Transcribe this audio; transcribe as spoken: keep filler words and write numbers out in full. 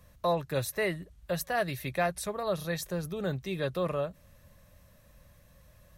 El castell està edificat sobre les restes d'una antiga torre